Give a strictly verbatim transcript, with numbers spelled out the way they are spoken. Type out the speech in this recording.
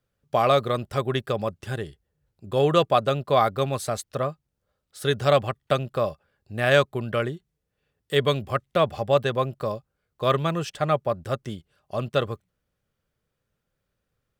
ପାଳଗ୍ରନ୍ଥଗୁଡ଼ିକ ମଧ୍ୟରେ ଗଉଡ଼ପାଦଙ୍କ ଆଗମ ଶାସ୍ତ୍ର, ଶ୍ରୀଧର ଭଟ୍ଟଙ୍କ ନ୍ୟାୟ କୁଣ୍ଡଳୀ ଏବଂ ଭଟ୍ଟ ଭବଦେବଙ୍କ କର୍ମାନୁଷ୍ଠାନ ପଦ୍ଧତି ଅନ୍ତର୍ଭୁକ୍ତ ।